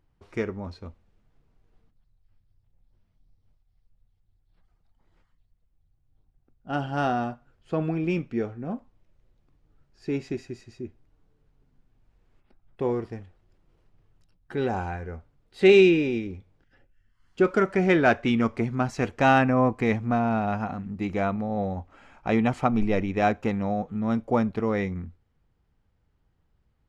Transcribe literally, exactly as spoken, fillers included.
Qué hermoso. Ajá, son muy limpios, ¿no? Sí, sí, sí, sí, sí. Todo orden. Claro. Sí. Yo creo que es el latino, que es más cercano, que es más, digamos, hay una familiaridad que no, no encuentro en...